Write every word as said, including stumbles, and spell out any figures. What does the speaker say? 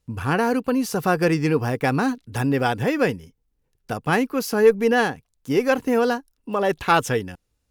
भाँडाहरू पनि सफा गरिदिनु भएकामा धन्यवाद है बहिनी। तपाईँको सहयोगबिना के गर्थेँ होला मलाई थाहा छैन।